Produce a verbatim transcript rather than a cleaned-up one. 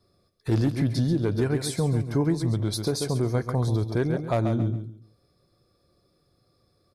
Elle étudie la direction du tourisme de station de vacances d'hôtel à l'.